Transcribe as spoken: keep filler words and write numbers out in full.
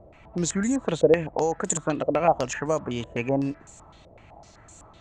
Mas'uuliyiin farsare oo ka tirsan dhaqdhaqaaqa Al-Shabaab ayaa sheegeen